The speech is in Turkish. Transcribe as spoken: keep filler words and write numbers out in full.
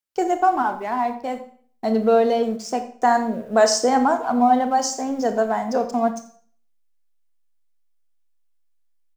Herkes yapamaz ya. Herkes hani böyle yüksekten başlayamaz ama öyle başlayınca da bence otomatik